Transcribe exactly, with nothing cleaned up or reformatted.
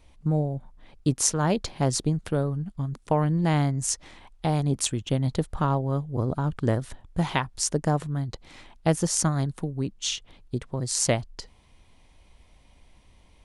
more. Its light has been thrown on foreign lands, and its regenerative power will outlive, perhaps, the government as a sign for which it was set.